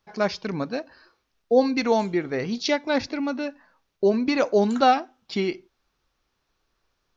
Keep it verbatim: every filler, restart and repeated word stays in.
yaklaştırmadı. on bir on birde hiç yaklaştırmadı. on bire onda ki